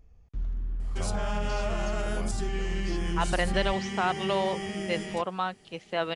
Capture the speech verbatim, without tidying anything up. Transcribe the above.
Aprender a usarlo de forma que sea